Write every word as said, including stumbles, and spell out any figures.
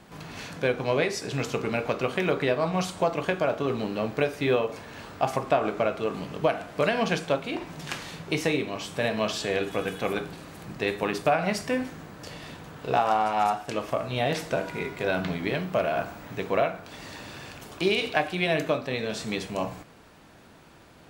Pero como veis, es nuestro primer cuatro G, lo que llamamos cuatro G para todo el mundo, a un precio afortable para todo el mundo. Bueno, ponemos esto aquí y seguimos. Tenemos el protector de, de Polispan este, la celofanía esta, que queda muy bien para decorar, y aquí viene el contenido en sí mismo.